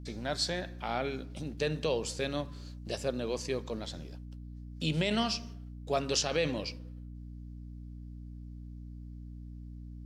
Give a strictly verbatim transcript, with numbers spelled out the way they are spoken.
asignarse al intento obsceno de hacer negocio con la sanidad. Y menos cuando sabemos